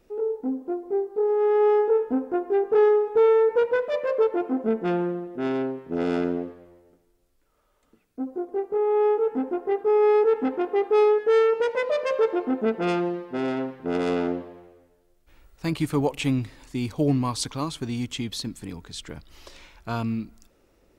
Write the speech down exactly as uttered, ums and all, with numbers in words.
Thank you for watching the Horn Masterclass for the YouTube Symphony Orchestra. Um,